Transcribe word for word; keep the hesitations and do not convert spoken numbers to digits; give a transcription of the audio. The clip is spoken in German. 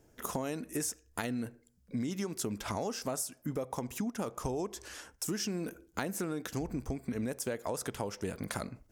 Bitcoin ist ein Medium zum Tausch, was über Computercode zwischen einzelnen Knotenpunkten im Netzwerk ausgetauscht werden kann.